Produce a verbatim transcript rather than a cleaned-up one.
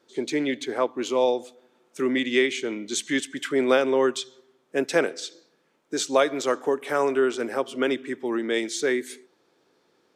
continued to help resolve through mediation disputes between landlords and tenants. This lightens our court calendars and helps many people remain safe